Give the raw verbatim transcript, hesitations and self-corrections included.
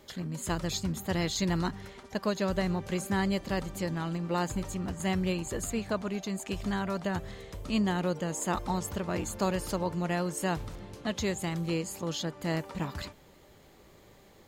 i sadašnjim starešinama. Također odajemo priznanje tradicionalnim vlasnicima zemlje iz svih aboriđinskih naroda i naroda sa ostrva iz Toresovog Moreuza, na čijoj zemlji slušate program.